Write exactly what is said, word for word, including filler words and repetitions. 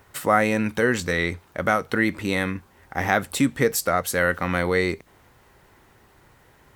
fly in Thursday about three p.m. I have two pit stops, Eric, on my way.